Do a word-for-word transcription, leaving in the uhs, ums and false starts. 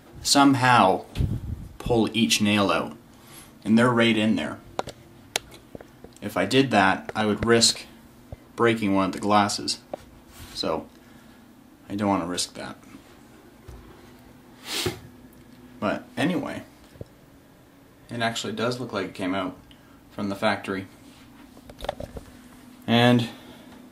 somehow pull each nail out, and they're right in there. If I did that, I would risk breaking one of the glasses, so I don't want to risk that. But anyway, it actually does look like it came out from the factory. And